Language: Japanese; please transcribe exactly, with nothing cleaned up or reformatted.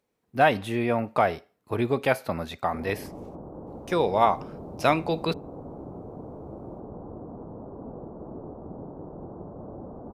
だいじゅうよんかいゴリゴキャストの時間です。今日は残酷